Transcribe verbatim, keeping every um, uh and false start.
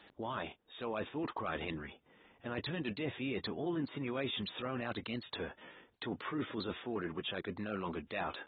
"Why, so I thought," cried Henry, and I turned a deaf ear to all insinuations thrown out against her, till proof was afforded which I could no longer doubt.